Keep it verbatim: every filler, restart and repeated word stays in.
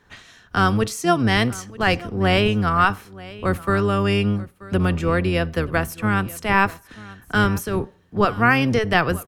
Um, which still meant like laying off or furloughing the majority of the restaurant staff. Um, so what Ryan did that was